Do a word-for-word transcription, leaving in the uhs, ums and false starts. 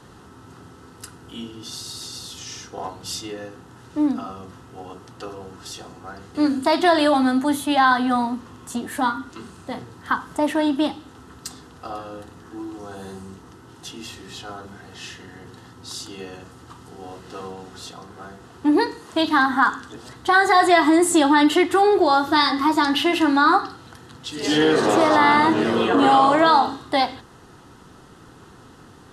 一双鞋，嗯，呃，我都想买。嗯，在这里我们不需要用几双。嗯，对，好，再说一遍。呃，无论 T 恤衫还是鞋，我都想买。嗯哼，非常好。张小姐很喜欢吃中国饭，她想吃什么？芥蓝牛肉。对。